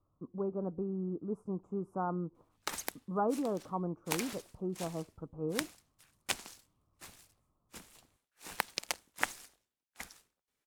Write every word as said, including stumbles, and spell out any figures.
we're going to be listening to some radio commentary that Peter has prepared.